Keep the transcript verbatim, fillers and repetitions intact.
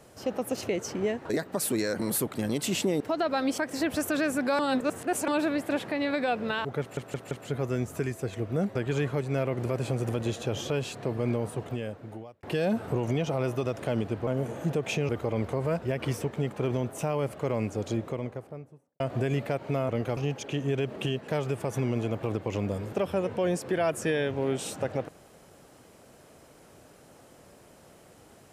się to, co świeci, nie? Jak pasuje suknia, nie ciśnie? Podoba mi się faktycznie przez to, że jest golona, to może być troszkę niewygodna. Łukasz, przy, przy, przy, przychodzeń stylista ślubny. Tak, jeżeli chodzi na rok dwa tysiące dwudziesty trzeci, to będą suknie gładkie również, ale z dodatkami typu i to księżyce koronkowe, jak i suknie, które będą całe w koronce, czyli koronka francuska, delikatna, rękawniczki i rybki. Każdy fason będzie naprawdę pożądany. Trochę po inspirację, bo już tak naprawdę